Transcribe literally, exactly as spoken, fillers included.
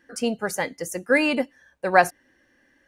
thirteen percent disagreed. The rest